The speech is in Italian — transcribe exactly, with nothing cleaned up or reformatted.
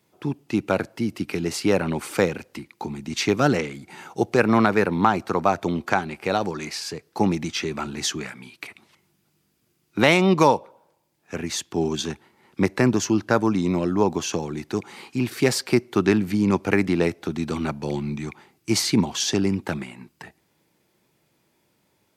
tutti i partiti che le si erano offerti, come diceva lei, o per non aver mai trovato un cane che la volesse, come dicevano le sue amiche. «Vengo!» rispose, mettendo sul tavolino al luogo solito il fiaschetto del vino prediletto di donna Bondio, e si mosse lentamente.